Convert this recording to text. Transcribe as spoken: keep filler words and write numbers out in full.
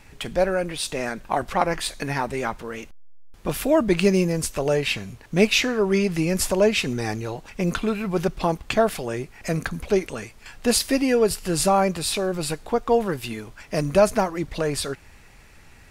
to better understand our products and how they operate. Before beginning installation, make sure to read the installation manual included with the pump carefully and completely. This video is designed to serve as a quick overview and does not replace or